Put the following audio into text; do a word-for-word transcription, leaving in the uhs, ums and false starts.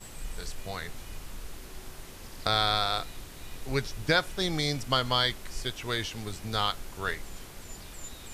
this point. Uh, which definitely means my mic situation was not great.